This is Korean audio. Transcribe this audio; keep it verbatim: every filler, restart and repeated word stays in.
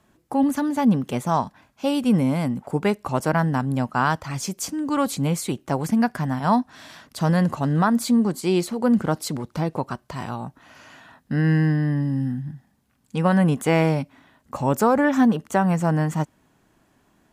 공삼사님께서 헤이디는 고백 거절한 남녀가 다시 친구로 지낼 수 있다고 생각하나요? 저는 겉만 친구지 속은 그렇지 못할 것 같아요. 음, 이거는 이제 거절을 한 입장에서는 사실